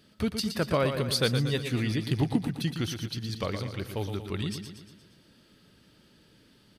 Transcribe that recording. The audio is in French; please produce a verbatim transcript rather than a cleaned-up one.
petit appareil comme ça, miniaturisé, qui est beaucoup plus petit que ce qu'utilisent par exemple les forces de police.